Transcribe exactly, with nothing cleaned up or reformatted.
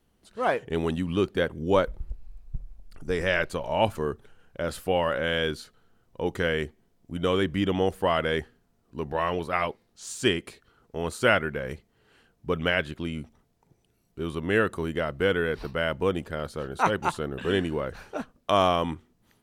Right. And when you looked at what they had to offer as far as, okay, we know they beat them on Friday. LeBron was out sick on Saturday, but magically it was a miracle he got better at the Bad Bunny concert in Staples Center. But anyway, um,